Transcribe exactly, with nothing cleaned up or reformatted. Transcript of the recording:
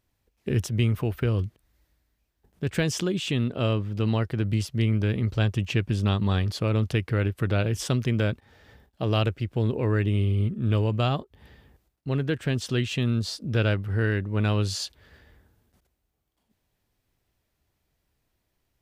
it's being fulfilled. The translation of the mark of the beast being the implanted chip is not mine, so I don't take credit for that. It's something that a lot of people already know about. One of the translations that I've heard when I was